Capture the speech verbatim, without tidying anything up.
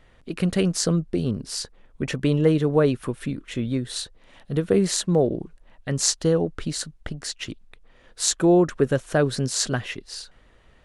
It contains some beans, which have been laid away for future use, and a very small and stale piece of pig's cheek, scored with a thousand slashes.